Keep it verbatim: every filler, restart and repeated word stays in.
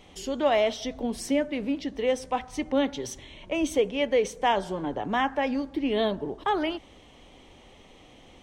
Sudoeste com cento e vinte e três participantes. Em seguida está a Zona da Mata e o Triângulo, além